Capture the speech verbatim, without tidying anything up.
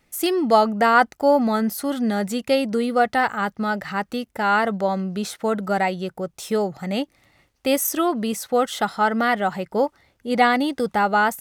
पश्चिम बगदादको मन्सुर नजिकै दुईवटा आत्मघाती कार बम विस्फोट गराइएको थियो भने तेस्रो विस्फोट सहरमा रहेको इरानी दूतावास